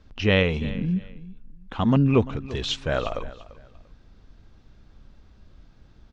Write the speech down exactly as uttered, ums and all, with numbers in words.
Jane, come and look at this fellow.